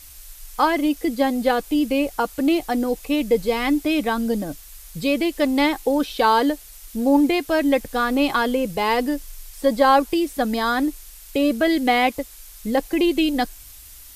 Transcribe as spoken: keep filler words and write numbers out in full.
हर इक जनजाति दे अपने अनोखे डजैन ते रंग न जेह्दे कन्नै ओह् शाल, मूंढे पर लटकाने आह्‌ले बैग, सजावटी समेआन, टेबल मैट, लकड़ी दी नक्